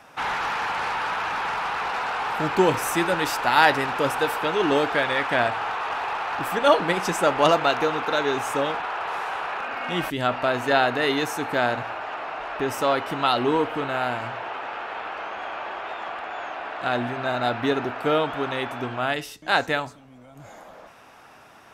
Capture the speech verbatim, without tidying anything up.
Com torcida no estádio, a torcida ficando louca, né, cara? E finalmente essa bola bateu no travessão. Enfim, rapaziada, é isso, cara. Pessoal aqui maluco na... ali na, na beira do campo, né, e tudo mais. Ah, tem um...